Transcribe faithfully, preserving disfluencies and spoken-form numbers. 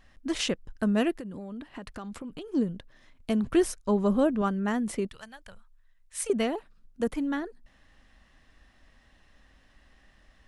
The ship, American-owned, had come from England, and Chris overheard one man say to another, "See there, the thin man?